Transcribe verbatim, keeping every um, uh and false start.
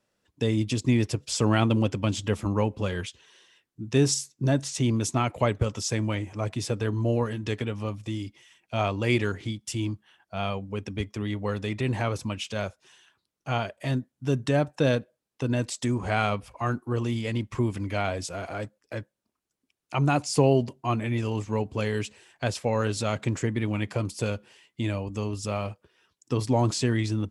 They just needed to surround them with a bunch of different role players. This Nets team is not quite built the same way. Like you said, they're more indicative of the uh, later Heat team uh, with the big three, where they didn't have as much depth. Uh, and the depth that the Nets do have aren't really any proven guys. I, I, I I'm not sold on any of those role players as far as uh, contributing when it comes to, you know, those uh, those long series in the